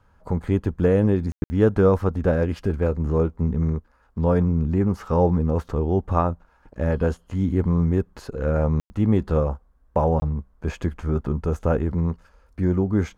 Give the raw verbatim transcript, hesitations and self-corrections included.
konkrete Pläne, diese Wehrdörfer, die da errichtet werden sollten im neuen Lebensraum in Osteuropa, äh, dass die eben mit ähm, Demeter-Bauern bestückt wird und dass da eben biologisch